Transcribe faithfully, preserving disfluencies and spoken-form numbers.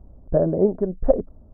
pen, ink, and paper.